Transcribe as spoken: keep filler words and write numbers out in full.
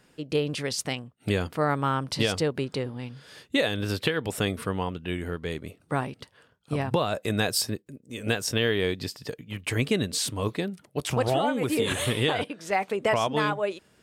a dangerous thing yeah. for a mom to yeah. still be doing. Yeah, and it's a terrible thing for a mom to do to her baby. Right. Yeah. Uh, but in that in that scenario, just you're drinking and smoking. What's, What's wrong, wrong with you? you? yeah, exactly. That's Probably, not what. You,